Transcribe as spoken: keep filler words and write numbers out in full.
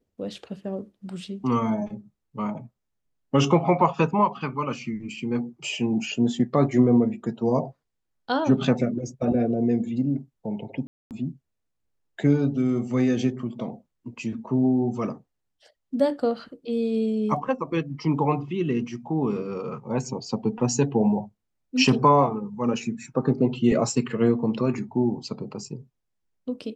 Ouais, je préfère bouger. Ouais, ouais. Moi, je comprends parfaitement. Après, voilà, je suis, je suis même, je, je ne suis pas du même avis que toi. Je Ah, préfère m'installer à la même ville pendant toute ma vie que de voyager tout le temps. Du coup, voilà. d'accord. Et Après, ça peut être une grande ville et du coup, euh, ouais, ça, ça peut passer pour moi. Je ok, sais pas, euh, voilà, je suis, je suis pas quelqu'un qui est assez curieux comme toi, du coup, ça peut passer. ok.